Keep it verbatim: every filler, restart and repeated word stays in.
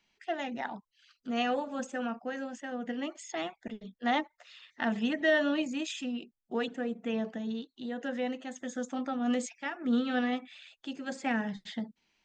Que legal, né? Ou você é uma coisa ou você é outra, nem sempre, né? A vida não existe oito ou oitenta e, e eu tô vendo que as pessoas estão tomando esse caminho, né? O que que você acha?